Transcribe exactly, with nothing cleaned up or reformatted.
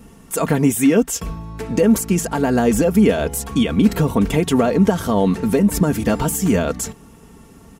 organisiert? Dembskis allerlei serviert. Ihr Mietkoch und Caterer im Dachraum, wenn's mal wieder passiert.